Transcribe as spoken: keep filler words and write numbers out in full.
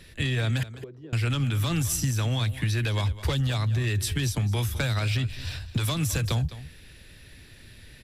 Et à mercredi, un jeune homme de vingt-six ans accusé d'avoir poignardé et tué son beau-frère âgé de vingt-sept ans